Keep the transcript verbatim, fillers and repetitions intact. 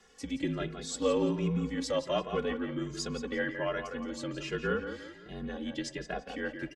So if you can like slowly move yourself up where they remove some of the dairy products, they remove some of the sugar, and uh, you just get that pure